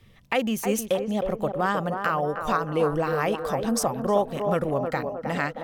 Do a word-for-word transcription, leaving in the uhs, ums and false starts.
ไอ้ ดี ซี เอ็กซ์ เนี่ยปรากฏว่ามันเอาความเลวร้ายของทั้งสองโรคเนี่ยมารวมกันนะคะ